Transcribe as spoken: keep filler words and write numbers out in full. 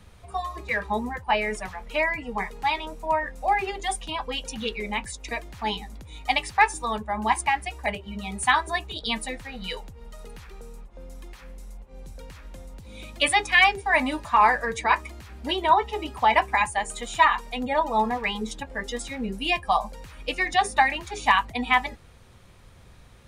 Your home requires a repair you weren't planning for, or you just can't wait to get your next trip planned. An express loan from Wisconsin Credit Union sounds like the answer for you. Is it time for a new car or truck? We know it can be quite a process to shop and get a loan arranged to purchase your new vehicle. If you're just starting to shop and haven't